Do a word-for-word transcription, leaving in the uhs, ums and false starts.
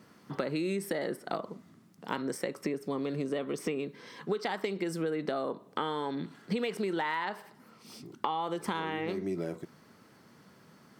But he says, oh, I'm the sexiest woman he's ever seen, which I think is really dope. Um, he makes me laugh all the time. You make me laugh.